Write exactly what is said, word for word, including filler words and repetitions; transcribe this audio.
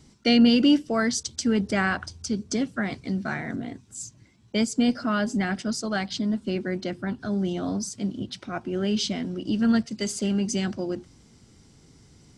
They may be forced to adapt to different environments. This may cause natural selection to favor different alleles in each population. We even looked at the same example with